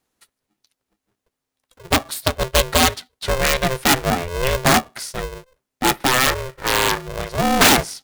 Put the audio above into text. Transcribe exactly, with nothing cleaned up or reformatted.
Books that would be good to read in February. New books. Bethlehem uh, was always